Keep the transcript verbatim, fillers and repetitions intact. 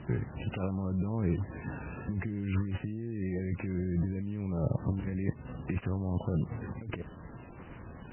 c'est carrément là-dedans. Et donc euh, je voulais essayer et avec euh, des amis on a on est allé et c'était vraiment incroyable. Ok.